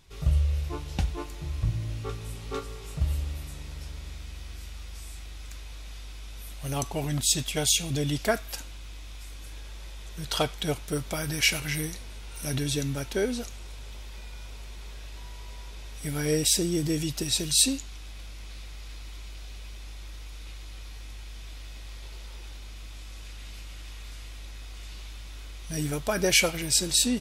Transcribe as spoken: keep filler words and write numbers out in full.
On a encore une situation délicate. Le tracteur ne peut pas décharger la deuxième batteuse. Il va essayer d'éviter celle-ci. Mais il ne va pas décharger celle-ci.